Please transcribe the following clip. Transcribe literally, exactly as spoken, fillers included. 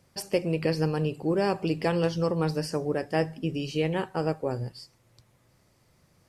Les tècniques de manicura aplicant les normes de seguretat i d'higiene adequades.